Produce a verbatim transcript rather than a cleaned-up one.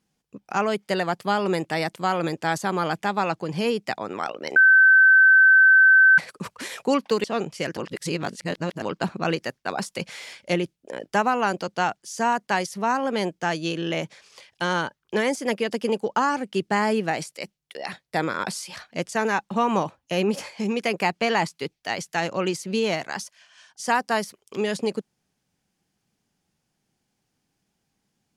aloittelevat valmentajat valmentaa samalla tavalla kuin heitä on valmennettu. Kulttuuri on sieltä tullut valitettavasti. Eli tavallaan tota, saataisiin valmentajille, ää, no ensinnäkin jotakin niin kuin arkipäiväistettyä tämä asia. Että sana homo ei mitenkään pelästyttäisi tai olisi vieras. Saataisiin myös niin kuin